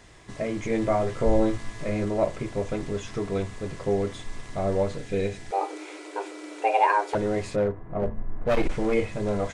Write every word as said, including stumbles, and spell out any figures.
Adrian by The Calling. Um, a lot of people I think were struggling with the chords. I was at first, but I've figured it out anyway, so I'll play it for you and then I'll